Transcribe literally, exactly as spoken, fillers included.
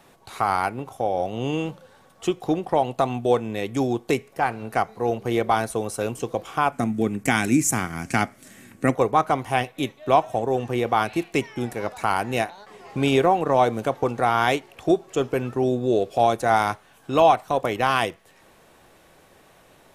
ฐานของชุดคุ้มครองตำบลเนี่ยอยู่ติดกันกับโรงพยาบาลส่งเสริมสุขภาพตำบลกาลิสาครับปรากฏว่ากำแพงอิฐบล็อกของโรงพยาบาลที่ติดอยู่กับฐานเนี่ยมีร่องรอยเหมือนกับคนร้ายทุบจนเป็นรูโหว่พอจะลอดเข้าไปได้